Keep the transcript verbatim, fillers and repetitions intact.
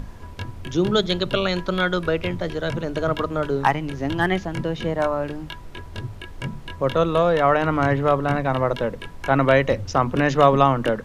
Zoom లో జింక పిల్ల ఎంత ఉన్నాడు, బయట ఏంటి జిరాఫీలు ఎంత కనపడుతున్నాడు? అరే నిజంగానే సంతోషేరా వాడు. ఫోటోల్లో ఎవడైనా మహేష్ బాబులానే కనబడతాడు, కానీ బయటే సంపనేష్ బాబులా ఉంటాడు.